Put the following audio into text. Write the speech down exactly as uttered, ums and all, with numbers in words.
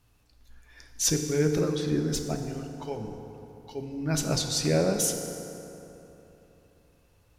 Se puede traducir en español como comunas asociadas,